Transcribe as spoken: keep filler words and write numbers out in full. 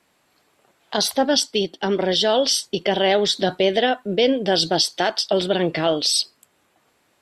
Està bastit amb rajols i carreus de pedra ben desbastats als brancals.